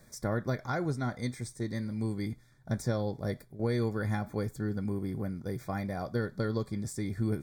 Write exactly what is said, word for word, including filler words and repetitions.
started. Like, I was not interested in the movie until like way over halfway through the movie when they find out they're they're looking to see who